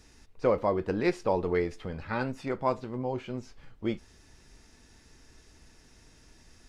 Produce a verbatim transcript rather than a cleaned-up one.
So if I were to list all the ways to enhance your positive emotions, we